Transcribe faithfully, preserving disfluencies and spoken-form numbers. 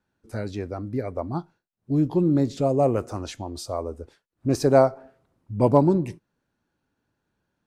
tercih eden bir adama uygun mecralarla tanışmamı sağladı. Mesela babamın